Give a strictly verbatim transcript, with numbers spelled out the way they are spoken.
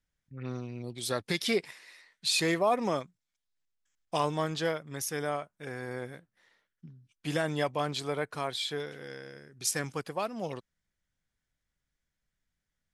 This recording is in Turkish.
Hmm, ne güzel. Peki şey var mı? Almanca mesela e, bilen yabancılara karşı e, bir sempati var mı orada?